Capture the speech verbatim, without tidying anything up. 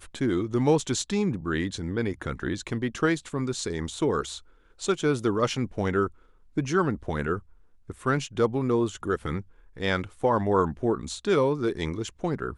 two, the most esteemed breeds in many countries can be traced from the same source, such as the Russian Pointer, the German Pointer, the French double-nosed Griffon, and, far more important still, the English Pointer.